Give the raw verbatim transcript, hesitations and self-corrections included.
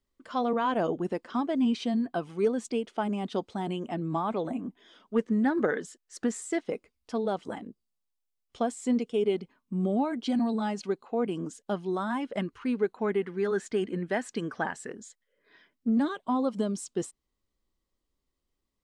Colorado with a combination of real estate financial planning and modeling with numbers specific to Loveland, plus syndicated more generalized recordings of live and pre-recorded real estate investing classes, not all of them specific.